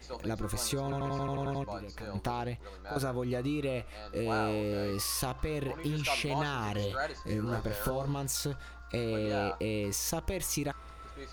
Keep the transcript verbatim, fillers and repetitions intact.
la professione, cantare, cosa voglia dire eh, saper inscenare eh, una performance e, e sapersi raccontare